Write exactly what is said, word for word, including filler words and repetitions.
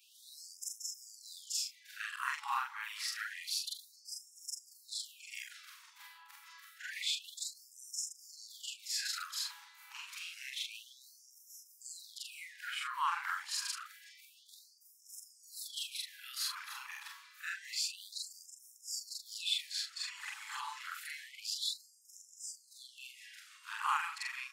I'm really serious. You, precious. Systems, A D H D. Here's your monitoring system. You also included every scene. So you can recall your feelings. You, and auto-dimming.